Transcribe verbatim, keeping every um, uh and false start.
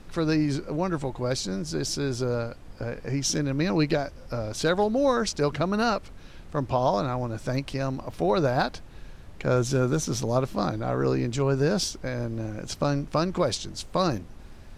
for these wonderful questions. This is uh, uh, he's sending them in. We got uh, several more still coming up from Paul, and I want to thank him for that, because uh, this is a lot of fun. I really enjoy this, and uh, it's fun, fun questions, fun.